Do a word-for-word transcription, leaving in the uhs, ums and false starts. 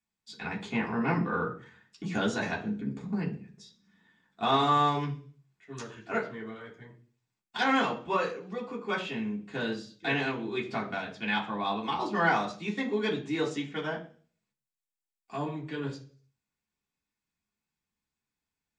and I can't remember because I haven't been playing it. Um, I don't know if you texted me about anything. I don't know, but real quick question, because yeah. I know we've talked about it. It's been out for a while, but Miles Morales, do you think we'll get a D L C for that? I'm gonna